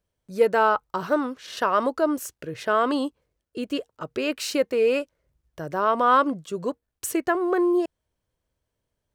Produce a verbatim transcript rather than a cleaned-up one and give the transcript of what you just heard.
यदा अहं शामुकं स्पृशामि इति अपेक्ष्यते तदा मां जुगुप्सितं मन्ये।